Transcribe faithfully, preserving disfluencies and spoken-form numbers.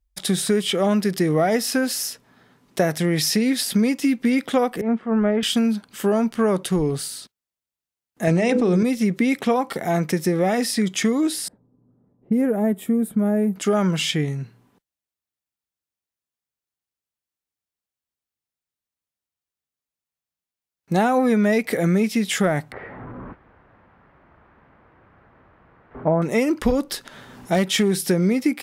to switch on the devices that receives MIDI B-clock information from Pro Tools. Enable MIDI B-clock and the device you choose. Here I choose my drum machine. Now we make a MIDI track. On input, I choose the MIDI